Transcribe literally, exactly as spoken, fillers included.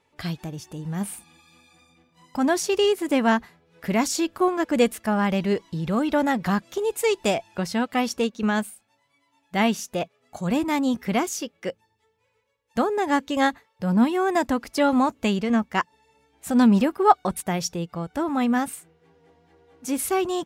書いたりしています。このシリーズではクラシック音楽で使われるいろいろな楽器についてご紹介していきます。題してこれなにクラシック。どんな楽器がどのような特徴を持っているのか、その魅力をお伝えしていこうと思います。実際に